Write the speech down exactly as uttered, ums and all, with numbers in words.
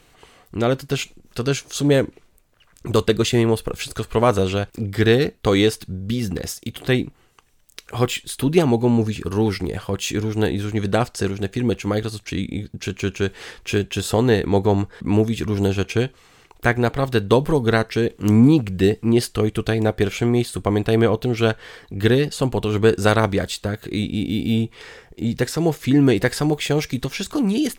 No ale to też, to też w sumie do tego się mimo wszystko sprowadza, że gry to jest biznes i tutaj choć studia mogą mówić różnie, choć różne, różni wydawcy, różne firmy, czy Microsoft, czy, czy, czy, czy, czy, czy Sony mogą mówić różne rzeczy, tak naprawdę dobro graczy nigdy nie stoi tutaj na pierwszym miejscu. Pamiętajmy o tym, że gry są po to, żeby zarabiać, tak? I, i, i, i tak samo filmy, i tak samo książki, to wszystko nie jest